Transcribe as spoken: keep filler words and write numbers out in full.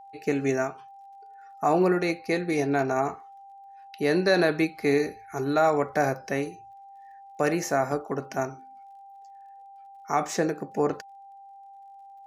கேள்வி தான். அவங்களுடைய கேள்வி என்னன்னா, எந்த நபிக்கு அல்லாஹ் ஒட்டகத்தை பரிசாக கொடுத்தான்? ஆப்ஷனுக்கு பொறுத்து